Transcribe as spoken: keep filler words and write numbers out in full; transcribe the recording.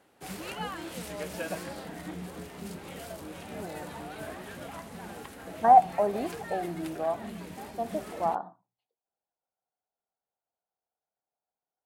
Ma è Olive o Ulivo? Sempre qua.